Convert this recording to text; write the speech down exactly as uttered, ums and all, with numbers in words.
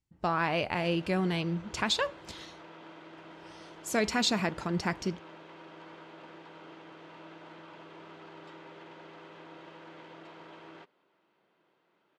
by a girl named Tasha. So Tasha had contacted